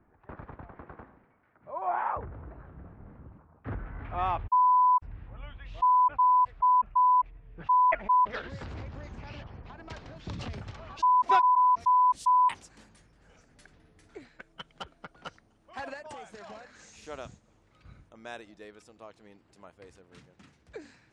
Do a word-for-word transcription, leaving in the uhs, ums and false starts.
Oh! Oh, we're losing the hangers. Fuck. How did that taste there, bud? Shut up. I'm mad at you, Davis. Don't talk to me to my face ever again.